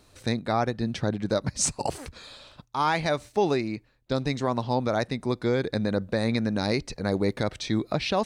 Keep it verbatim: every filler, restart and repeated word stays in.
thank God I didn't try to do that myself. I have fully done things around the home that I think look good, and then a bang in the night, and I wake up to a shelf